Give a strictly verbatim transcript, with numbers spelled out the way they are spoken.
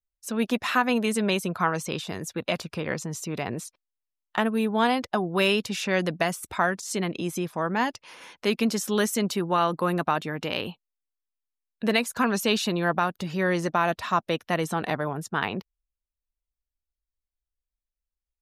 So we keep having these amazing conversations with educators and students. And we wanted a way to share the best parts in an easy format that you can just listen to while going about your day. The next conversation you're about to hear is about a topic that is on everyone's mind.